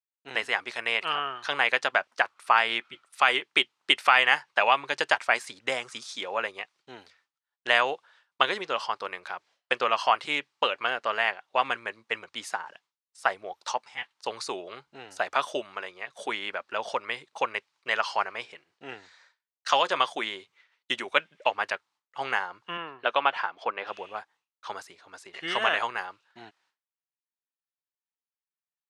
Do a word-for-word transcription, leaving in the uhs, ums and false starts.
ในสยามพิฆเนศครับข้างในก็จะแบบจัดไฟปิดไฟปิดปิดไฟนะแต่ว่ามันก็จะจัดไฟสีแดงสีเขียวอะไรเงี้ยแล้วมันก็จะมีตัวละครตัวหนึ่งครับเป็นตัวละครที่เปิดมาตอนแรกว่ามันเหมือนเป็นเหมือนปีศาจใส่หมวกท็อปแฮททรงสูงใส่ผ้าคลุมอะไรเงี้ยคุยแบบแล้วคนไม่คนในในละครไม่เห็นเขาก็จะมาคุยอยู่ๆก็ออกมาจากห้องน้ำแล้วก็มาถามคนในขบวนว่าเข้ามาสิเข้ามาสิเข้ามาในห้องน้ำ